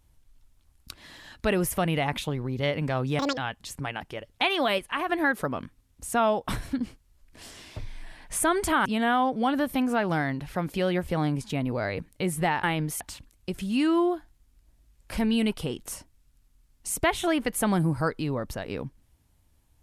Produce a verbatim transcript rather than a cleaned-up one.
But it was funny to actually read it and go, yeah, not just might not get it. Anyways, I haven't heard from him. So sometimes, you know, one of the things I learned from Feel Your Feelings January is that I'm, if you communicate, especially if it's someone who hurt you or upset you,